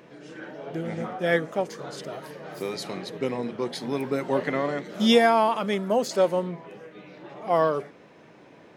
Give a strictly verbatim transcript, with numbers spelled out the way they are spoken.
doing the, the agricultural stuff. So this one's been on the books a little bit, working on it? Yeah, I mean, most of them are